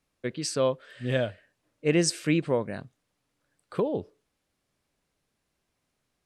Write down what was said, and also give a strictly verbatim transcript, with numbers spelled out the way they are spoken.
Turkey. So yeah, it is free program. Cool.